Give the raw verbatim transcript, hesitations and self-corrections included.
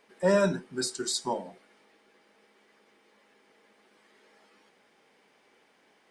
and Mister Small.